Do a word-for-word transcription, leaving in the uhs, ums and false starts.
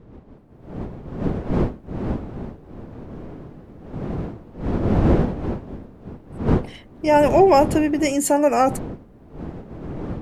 Yani o var tabii, bir de insanlar artık